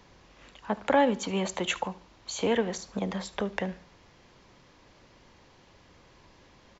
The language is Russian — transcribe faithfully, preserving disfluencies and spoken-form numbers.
отправить весточку сервис недоступен